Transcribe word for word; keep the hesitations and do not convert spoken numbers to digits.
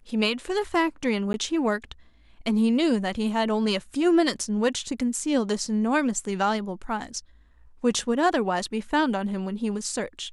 He made for the factory in which he worked, and he knew that he had only a few minutes in which to conceal this enormously valuable prize, which would otherwise be found on him when he was searched.